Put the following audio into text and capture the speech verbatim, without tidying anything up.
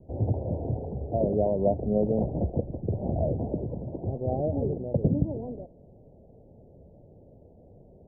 Oh, y'all are roughing it again? Alright. Alright, I would never.